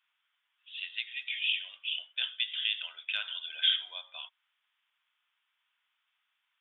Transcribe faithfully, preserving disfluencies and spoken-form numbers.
Ces exécutions sont perpétrées dans le cadre de la Shoah par